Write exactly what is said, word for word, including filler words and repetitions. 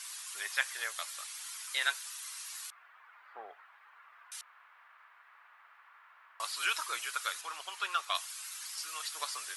めちゃくちゃ良かった。え、なんかそう、あ、そう、住宅街住宅街、これも本当になんか普通の人が住んでる